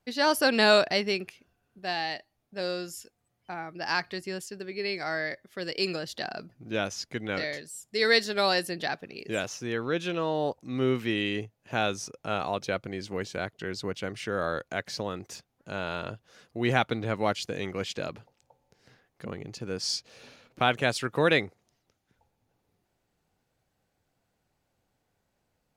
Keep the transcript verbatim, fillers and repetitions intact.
We should also note, I think, that those um, the actors you listed at the beginning are for the English dub. Yes, good note. There's the original is in Japanese. Yes, the original movie has uh, all Japanese voice actors, which I'm sure are excellent. Uh, we happen to have watched the English dub going into this podcast recording.